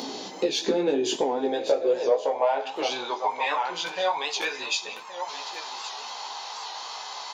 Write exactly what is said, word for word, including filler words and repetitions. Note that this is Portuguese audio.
Scanners com alimentadores automáticos de documentos realmente existem.